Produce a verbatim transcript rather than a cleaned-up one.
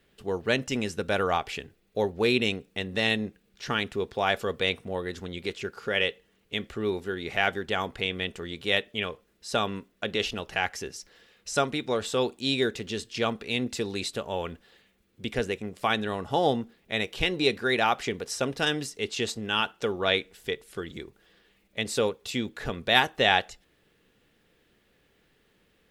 where renting is the better option, or waiting and then trying to apply for a bank mortgage when you get your credit improved, or you have your down payment, or you get, you know, some additional taxes. Some people are so eager to just jump into lease to own because they can find their own home, and it can be a great option, but sometimes it's just not the right fit for you. And so to combat that,